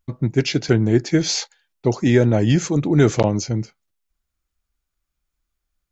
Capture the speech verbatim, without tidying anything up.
Digital Natives doch eher naiv und unerfahren sind.